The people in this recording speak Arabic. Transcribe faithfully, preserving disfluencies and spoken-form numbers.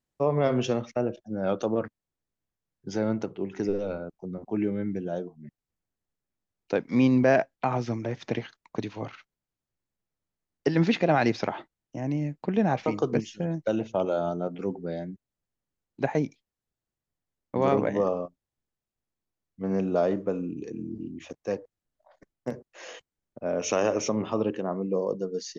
طبعا مش هنختلف، احنا يعتبر زي ما انت بتقول كده كنا كل يومين بنلعبهم يعني. طيب مين بقى اعظم لاعب في تاريخ كوت ديفوار؟ اللي مفيش كلام عليه بصراحه، يعني كلنا عارفين، اعتقد مش بس آه، هنختلف على على دروجبا يعني. ده حقيقي. هو دروجبا بقى من اللعيبه ال- الفتاك. آه، صحيح عصام الحضري كان عامل له عقده، بس